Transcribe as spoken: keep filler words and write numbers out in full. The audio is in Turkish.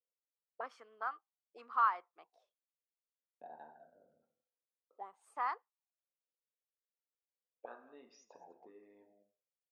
başından imha etmek. Ben... Sen? Ben ne isterdim?